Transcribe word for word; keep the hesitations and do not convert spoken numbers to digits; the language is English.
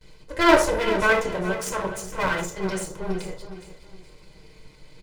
The girls who had invited them looked somewhat surprised and disappointed.